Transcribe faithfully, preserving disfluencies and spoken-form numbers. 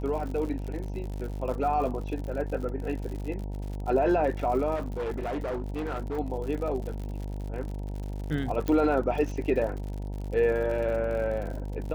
تروح الدوري الفرنسي تتفرج لها على ماتشين ثلاثه ما بين اي فريقين، على الاقل هيطلع لها بلعيبه او اتنين عندهم موهبه وجامدين، فاهم؟ على طول انا بحس كده يعني.